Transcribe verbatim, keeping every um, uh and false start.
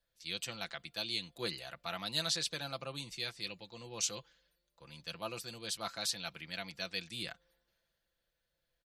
dieciocho en la capital y en Cuéllar. Para mañana se espera en la provincia cielo poco nuboso, con intervalos de nubes bajas en la primera mitad del día.